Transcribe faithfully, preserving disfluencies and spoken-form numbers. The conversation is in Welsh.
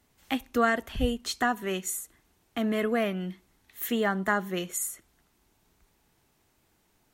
Edward H Davies, Emyr Wyn, Ffion Davies.